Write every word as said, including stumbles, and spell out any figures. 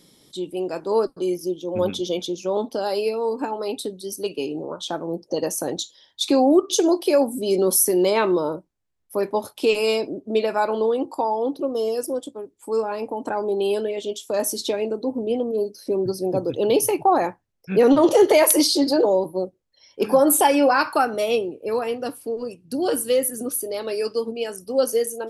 de Vingadores e de um uhum. monte de gente junta, aí eu realmente desliguei, não achava muito interessante. Acho que o último que eu vi no cinema foi porque me levaram num encontro mesmo, tipo, fui lá encontrar o menino e a gente foi assistir, eu ainda dormi no meio do filme dos Vingadores. Eu nem sei qual é. Eu não tentei assistir de novo. E quando saiu Aquaman, eu ainda fui duas vezes no cinema e eu dormi as duas vezes na